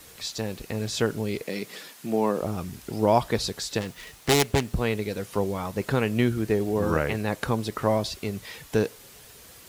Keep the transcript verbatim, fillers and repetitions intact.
extent and a, certainly a more um, raucous extent. They had been playing together for a while. They kind of knew who they were, right. and that comes across in the